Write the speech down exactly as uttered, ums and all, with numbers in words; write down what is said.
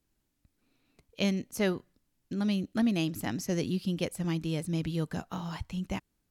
And so let me let me name some so that you can get some ideas. Maybe you'll go, oh, I think that